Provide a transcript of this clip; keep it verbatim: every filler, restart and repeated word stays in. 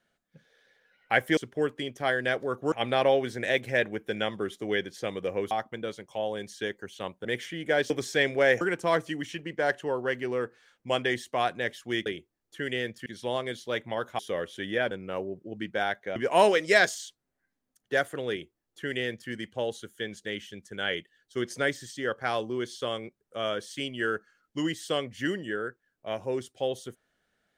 I feel support the entire network. We're, I'm not always an egghead with the numbers the way that some of the hosts. Bachman doesn't call in sick or something. Make sure you guys feel the same way. We're going to talk to you. We should be back to our regular Monday spot next week. Tune in to as long as like Mark Hassar. So yeah, and uh, we'll we'll be back. Uh, oh, and yes, definitely tune in to the Pulse of Fins Nation tonight. So it's nice to see our pal Louis Sung uh, Senior, Louis Sung Junior Uh, host Pulse of